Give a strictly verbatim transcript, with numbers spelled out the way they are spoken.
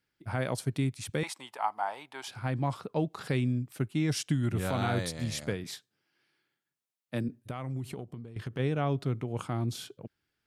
Hij adverteert die space niet aan mij. Dus hij mag ook geen verkeer sturen ja, vanuit ja, ja, die space. Ja. En daarom moet je op een B G P-router doorgaans